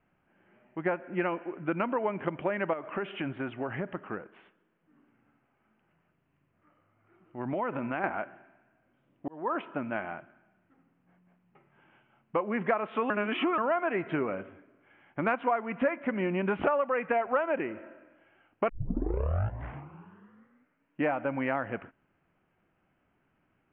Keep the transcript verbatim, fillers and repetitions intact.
We got, you know, the number one complaint about Christians is we're hypocrites. We're more than that. We're worse than that. But we've got a solution and a remedy to it. And that's why we take communion, to celebrate that remedy. But, yeah, then we are hypocrites.